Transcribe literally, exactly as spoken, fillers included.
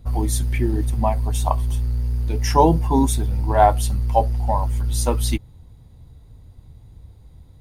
is superior to Microsoft. The troll pulls it and grabs some popcorn for the subsequent